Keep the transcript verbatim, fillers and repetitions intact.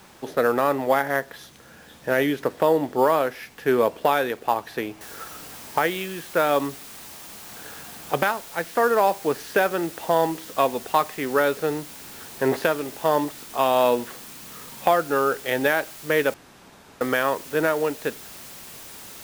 that are non-wax, and I used a foam brush to apply the epoxy. I used um, about, I started off with seven pumps of epoxy resin and seven pumps of hardener, and that made a amount. Then I went to